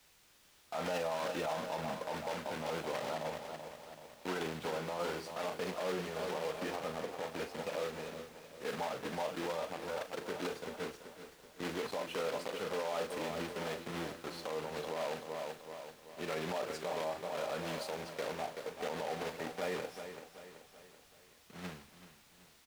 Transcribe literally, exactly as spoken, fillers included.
and they are, yeah, I'm, I'm, I'm bumping those right now, really enjoying those, and I think Omi as well, if you haven't had a proper listen to Omi, it might, it might be worth having a, a good listen, because he's got such a, such a variety, and he's been making music for so long as well. You know, you might discover like, a new song to get on that, get on the on repeat playlist.